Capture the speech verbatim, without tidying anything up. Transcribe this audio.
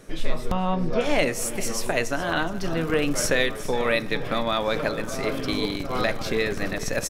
Um, yes, this is Faizan. I'm delivering cert for and diploma work health and safety lectures and assessments.